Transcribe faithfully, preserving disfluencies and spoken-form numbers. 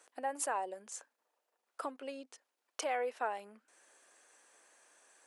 And then silence. Complete, terrifying